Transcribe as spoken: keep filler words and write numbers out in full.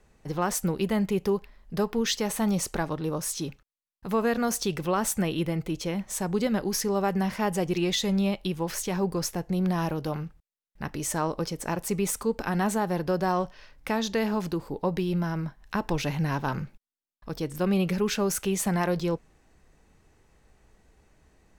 Vlastnú identitu dopúšťa sa nespravodlivosti. Vo vernosti k vlastnej identite sa budeme usilovať nachádzať riešenie i vo vzťahu k ostatným národom. Napísal otec arcibiskup a na záver dodal: každého v duchu objímam a požehnávam. Otec Dominik Hrušovský sa narodil